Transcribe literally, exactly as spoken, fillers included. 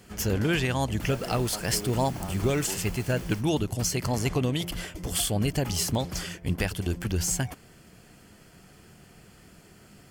Le gérant du Clubhouse Restaurant du Golfe fait état de lourdes conséquences économiques pour son établissement. Une perte de plus de cinq